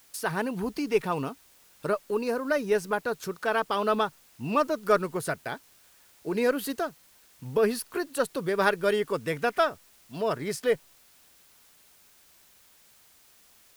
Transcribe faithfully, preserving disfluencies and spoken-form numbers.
सहानुभूति देखाउन र उनीहरूलाई यसबाट छुटकारा पाउनमा मद्दत गर्नुको सट्टा उनीहरूसित बहिष्कृत जस्तो व्यवहार गरिएको देख्दा त म रिसले